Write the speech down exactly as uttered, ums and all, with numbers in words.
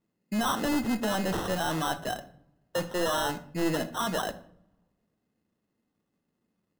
Not many people understood our method, but there are good others.